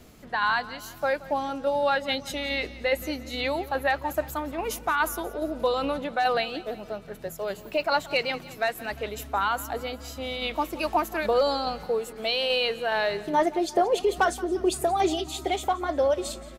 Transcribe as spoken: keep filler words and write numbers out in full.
Foi quando a gente decidiu fazer a concepção de um espaço urbano de Belém, perguntando para as pessoas o que, que elas queriam que tivesse naquele espaço. A gente conseguiu construir bancos, mesas. Nós acreditamos que os espaços públicos são agentes transformadores